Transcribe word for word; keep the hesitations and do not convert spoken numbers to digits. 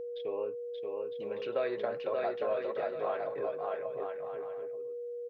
说说你们知道一张知道一张一张一张一张一张一张